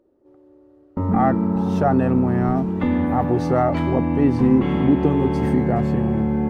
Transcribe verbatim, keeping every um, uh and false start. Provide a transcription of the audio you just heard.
ak channel moi. Après ça, vous pouvez bouton notification.